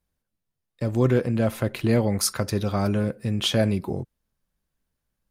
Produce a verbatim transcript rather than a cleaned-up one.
Er wurde in der Verklärungskathedrale in Tschernigow.